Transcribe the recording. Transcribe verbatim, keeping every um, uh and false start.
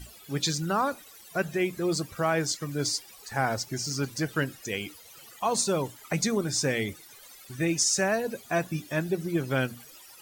which is not a date that was a prize from this task. This is a different date. Also, I do want to say, they said at the end of the event